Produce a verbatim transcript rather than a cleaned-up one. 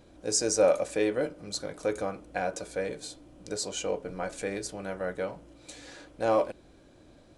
This is a, a favorite. I'm just going to click on Add to Faves. This will show up in my faves whenever I go. Now,